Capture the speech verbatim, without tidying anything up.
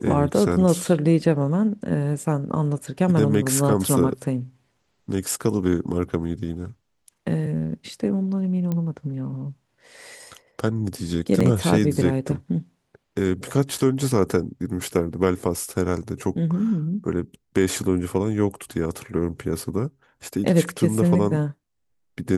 Ee, vardı. Adını güzeldir. hatırlayacağım hemen. Ee, sen anlatırken Bir ben de onun adını Meksikamsı, hatırlamaktayım. Meksikalı bir marka mıydı yine? Ee, işte ondan emin olamadım ya. Ben ne diyecektim? Gene Ha şey ithal bir biraydı. diyecektim. Hı Ee, birkaç yıl önce zaten girmişlerdi. Belfast herhalde çok hı hı. Hı. böyle beş yıl önce falan yoktu diye hatırlıyorum piyasada. İşte ilk Evet, çıktığında falan kesinlikle. bir